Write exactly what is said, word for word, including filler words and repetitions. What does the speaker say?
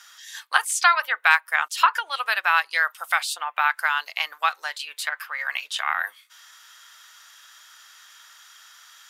Let's start with your background. Talk a little bit about your professional background and what led you to a career in H R.